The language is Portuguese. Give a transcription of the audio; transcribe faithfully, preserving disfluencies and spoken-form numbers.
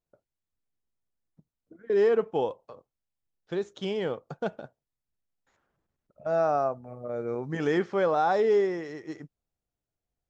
Fevereiro, pô. Fresquinho. Ah, mano, o Milley foi lá e,